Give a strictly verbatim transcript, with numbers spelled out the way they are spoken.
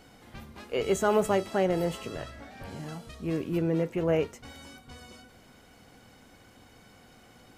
It's almost like playing an instrument. You know, you, you manipulate